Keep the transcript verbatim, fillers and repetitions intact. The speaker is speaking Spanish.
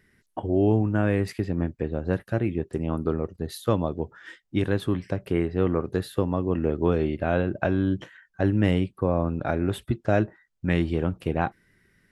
Hubo una vez que se me empezó a acercar y yo tenía un dolor de estómago y resulta que ese dolor de estómago, luego de ir al, al, al médico, a un- al hospital, me dijeron que era